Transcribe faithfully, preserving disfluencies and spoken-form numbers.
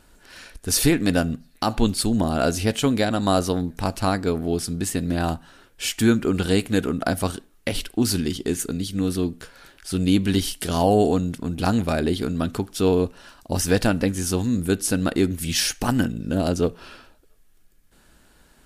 Das fehlt mir dann ab und zu mal. Also ich hätte schon gerne mal so ein paar Tage, wo es ein bisschen mehr stürmt und regnet und einfach echt usselig ist und nicht nur so so neblig, grau und und langweilig und man guckt so aufs Wetter und denkt sich so, hm, wird's denn mal irgendwie spannend, ne? Also